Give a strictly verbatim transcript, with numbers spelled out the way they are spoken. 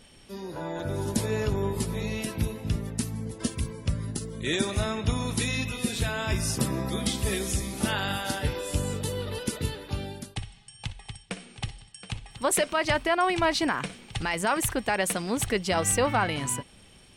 No meu ouvido, eu não duvido, já escuto os teus sinais. Você pode até não imaginar, mas ao escutar essa música de Alceu Valença,